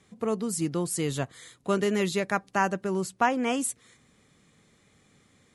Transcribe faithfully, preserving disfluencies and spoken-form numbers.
produzido, ou seja, quando a energia captada pelos painéis